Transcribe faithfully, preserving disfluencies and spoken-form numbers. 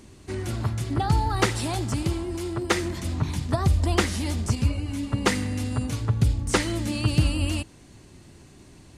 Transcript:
No one can do the things you do to me.